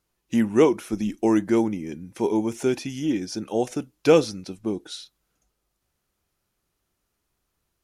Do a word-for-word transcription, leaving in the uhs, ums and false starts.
He wrote for the "Oregonian" for over thirty years and authored dozens of books.